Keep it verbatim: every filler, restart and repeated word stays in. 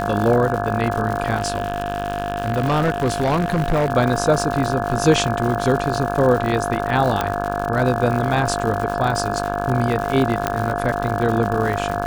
the lord of the neighboring castle. And the monarch was long compelled by necessities of position to exert his authority as the ally rather than the master of the classes whom he had aided in effecting their liberation.